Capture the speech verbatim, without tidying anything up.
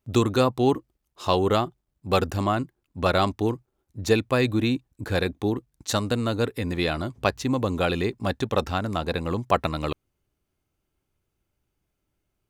ദുർഗാപൂർ, ഹൗറ, ബർധമാൻ, ബറാംപൂർ, ജൽപായ്ഗുരി, ഖരഗ്പൂർ, ചന്ദൻ നഗർ എന്നിവയാണ് പശ്ചിമ ബംഗാളിലെ മറ്റ് പ്രധാന നഗരങ്ങളും പട്ടണങ്ങളും.